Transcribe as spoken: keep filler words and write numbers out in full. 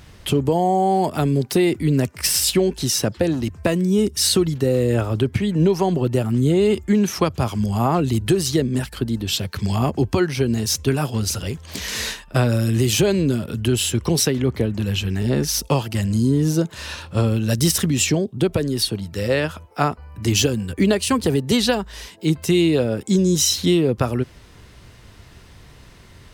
Montauban a monté une action qui s'appelle les paniers solidaires. Depuis novembre dernier, une fois par mois, les deuxièmes mercredis de chaque mois, au pôle jeunesse de la Roseraie, euh, les jeunes de ce conseil local de la jeunesse organisent euh, la distribution de paniers solidaires à des jeunes. Une action qui avait déjà été euh, initiée par le